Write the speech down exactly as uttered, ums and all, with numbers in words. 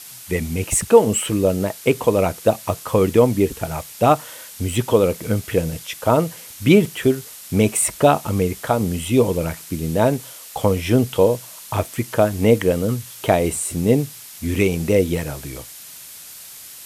ve Meksika unsurlarına ek olarak da akordeon bir tarafta müzik olarak ön plana çıkan bir tür Meksika-Amerikan müziği olarak bilinen Conjunto Africa Negra'nın hikayesinin yüreğinde yer alıyor.